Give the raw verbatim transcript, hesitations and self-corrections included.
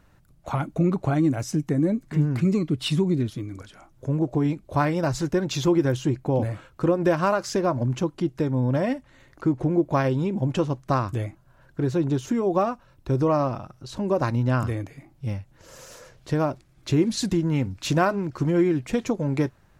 과, 공급 과잉이 났을 때는 음. 굉장히 또 지속이 될 수 있는 거죠. 공급 과잉, 과잉이 났을 때는 지속이 될 수 있고 네. 그런데 하락세가 멈췄기 때문에 그 공급 과잉이 멈춰섰다. 네. 그래서 이제 수요가 되돌아선 것 아니냐. 네, 네. 예. 제가 제임스 디님 지난 금요일 최초 공개